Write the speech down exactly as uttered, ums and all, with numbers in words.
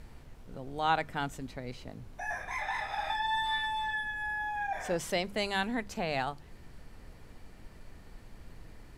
with a lot of concentration. So same thing on her tail.